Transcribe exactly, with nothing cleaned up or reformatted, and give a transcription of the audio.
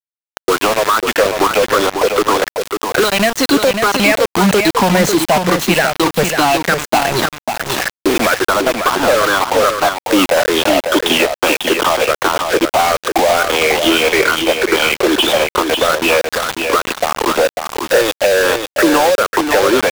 Buongiorno Magica, buongiorno agli ascoltatori. Allora, innanzitutto parliamo appunto di come si sta profilando questa campagna. Immagino la campagna non è ancora partita e tutti gli effetti tra le vacanze di Pasqua e ieri anche che ci sono stati vari pause. Finora possiamo dire